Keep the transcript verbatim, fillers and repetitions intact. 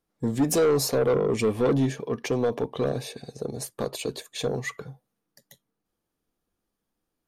"Widzę, Saro, że wodzisz oczyma po klasie, zamiast patrzeć w książkę."